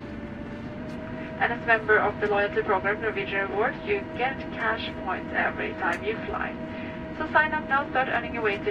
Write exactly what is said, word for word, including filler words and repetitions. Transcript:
And as a member of the loyalty program Norwegian Rewards, you get cash points every time you fly. So sign up now, start earning your way to